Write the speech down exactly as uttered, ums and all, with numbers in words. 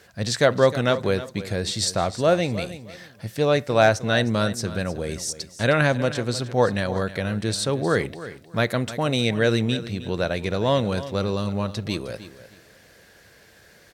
I just got broken up with because she stopped loving me. I feel like the last nine months have been a waste. I don't have much of a support network, and I'm just so worried. Like, I'm twenty and rarely meet people that I get along with, let alone want to be with.